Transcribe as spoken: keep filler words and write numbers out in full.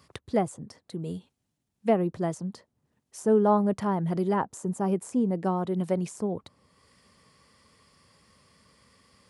pleasant to me. Very pleasant. So long a time had elapsed since I had seen a garden of any sort.